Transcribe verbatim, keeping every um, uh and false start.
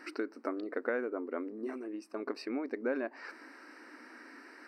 что это там не какая-то там прям ненависть там ко всему и так далее.